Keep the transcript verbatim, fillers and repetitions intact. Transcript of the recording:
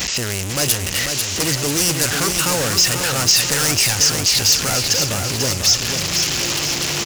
Syrian legend, it is believed that her powers had caused fairy castles to sprout above the waves.